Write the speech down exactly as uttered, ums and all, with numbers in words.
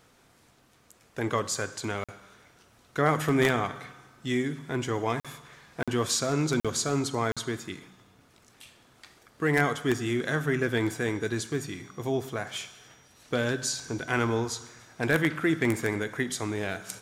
Then God said to Noah, "Go out from the ark, you and your wife, and your sons and your sons' wives with you. Bring out with you every living thing that is with you, of all flesh, birds and animals, and every creeping thing that creeps on the earth.